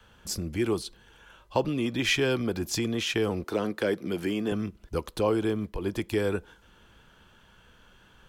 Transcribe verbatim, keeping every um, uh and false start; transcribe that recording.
Diesen Virus haben jüdische, medizinische und Krankheitsmewenen, Doktoren, Politiker